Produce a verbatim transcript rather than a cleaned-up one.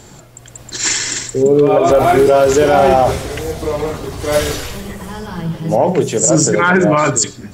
Moguće, brate. Sincronized bacik.